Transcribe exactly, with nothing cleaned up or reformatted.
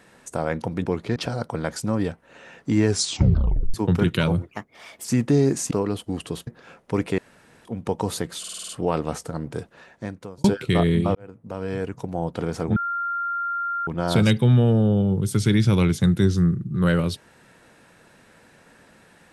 estaba en conflicto porque echada con la exnovia. Y es súper Complicado. cómica. Sí te sí, todos los gustos, porque es un poco sexual bastante. Entonces Ok. va, va a haber, va a haber como tal vez algunas. Suena como estas series adolescentes nuevas.